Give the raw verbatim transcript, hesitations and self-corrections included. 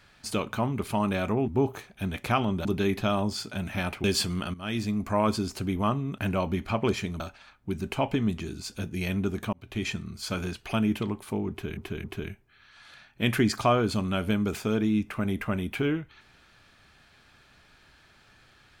dot com to find out all the book and the calendar, the details, and how to. There's some amazing prizes to be won, and I'll be publishing with the top images at the end of the competition, so there's plenty to look forward to. to, to. Entries close on November thirtieth, twenty twenty-two.